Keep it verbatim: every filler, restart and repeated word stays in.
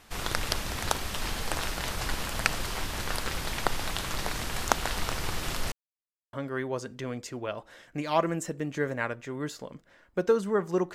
Hungary wasn't doing too well, and the Ottomans had been driven out of Jerusalem, but those were of little